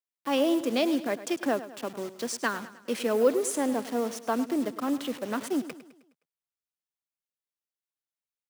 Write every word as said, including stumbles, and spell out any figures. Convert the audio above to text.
I ain't in any particular trouble just now, if you wouldn't send a fellow stumping the country for nothing.